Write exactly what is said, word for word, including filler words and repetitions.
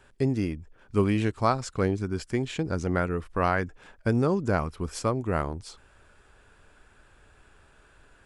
Indeed, the leisure class claims the distinction as a matter of pride, and no doubt with some grounds.